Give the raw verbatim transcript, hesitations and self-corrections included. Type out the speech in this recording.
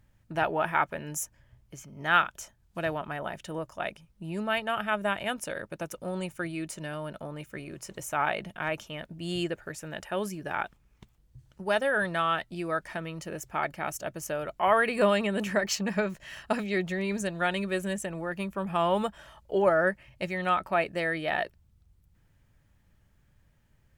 that what happens is not what I want my life to look like. You might not have that answer, but that's only for you to know and only for you to decide. I can't be the person that tells you that. Whether or not you are coming to this podcast episode already going in the direction of, of your dreams and running a business and working from home, or if you're not quite there yet,